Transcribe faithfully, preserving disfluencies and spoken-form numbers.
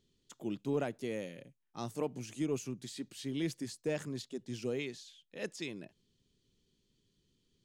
κουλτούρα και ανθρώπους γύρω σου της υψηλής της τέχνης και της ζωής. Έτσι είναι.